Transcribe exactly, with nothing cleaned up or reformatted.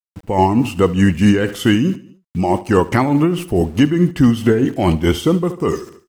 Barnes W G X C. Mark your calendars for Giving Tuesday on December third.